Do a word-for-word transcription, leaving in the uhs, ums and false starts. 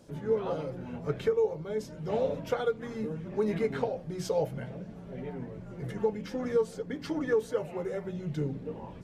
If you're a, a killer or Mason, don't try to be, when you get caught, be soft now. If you're going to be true to yourself, be true to yourself whatever you do.